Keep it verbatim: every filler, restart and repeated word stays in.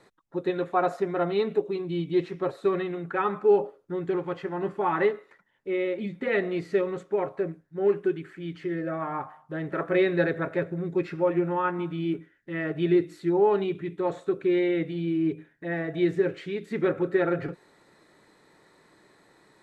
potendo fare assembramento, quindi dieci persone in un campo non te lo facevano fare. Eh, il tennis è uno sport molto difficile da, da intraprendere, perché comunque ci vogliono anni di, eh, di lezioni piuttosto che di, eh, di esercizi per poter giocare.